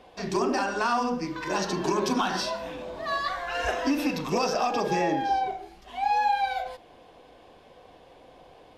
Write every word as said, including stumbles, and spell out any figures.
Don't allow the grass to grow too much. If it grows out of hand,